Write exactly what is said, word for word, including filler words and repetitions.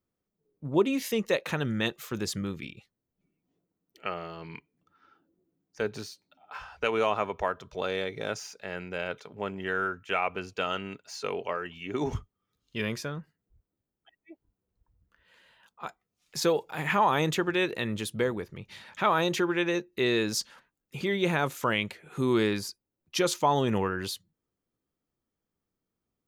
what do you think that kind of meant for this movie? Um, that just that we all have a part to play, I guess, and that when your job is done, so are you. You think so? I, so how I interpret it, and just bear with me, how I interpreted it is, here you have Frank, who is just following orders.